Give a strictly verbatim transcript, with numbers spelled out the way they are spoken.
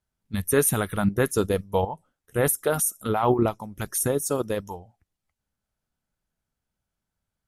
Necese la grandeco de "B" kreskas laŭ la komplekseco de "B".